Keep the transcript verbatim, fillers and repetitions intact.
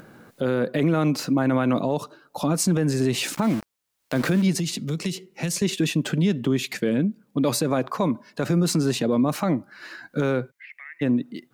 Äh, England, meiner Meinung nach auch. Kroatien, wenn sie sich fangen, dann können die sich wirklich hässlich durch ein Turnier durchquälen und auch sehr weit kommen. Dafür müssen sie sich aber mal fangen. Äh, Spanien,